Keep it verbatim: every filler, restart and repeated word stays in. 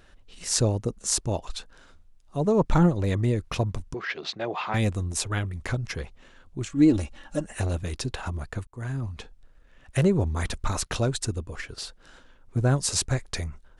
he saw that the spot, although apparently a mere clump of bushes no higher than the surrounding country, was really an elevated hummock of ground. Anyone might have passed close to the bushes, without suspecting